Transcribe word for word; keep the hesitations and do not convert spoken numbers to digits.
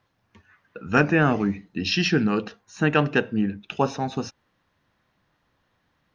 vingt et un rue des Chichenottes, cinquante-quatre mille trois cent soixante.